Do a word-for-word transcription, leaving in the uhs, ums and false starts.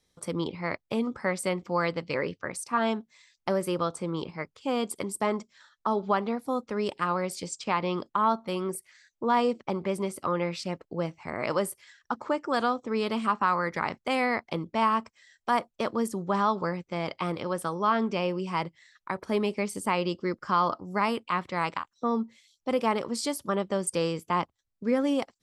to meet her in person for the very first time. I was able to meet her kids and spend a wonderful three hours just chatting all things life and business ownership with her. It was a quick little three and a half hour drive there and back, but it was well worth it. And it was a long day. We had our Playmaker Society group call right after I got home. But again, it was just one of those days that really